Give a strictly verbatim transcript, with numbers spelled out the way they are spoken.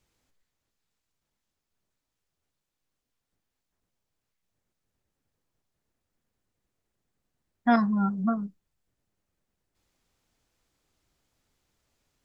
हाँ हाँ हाँ।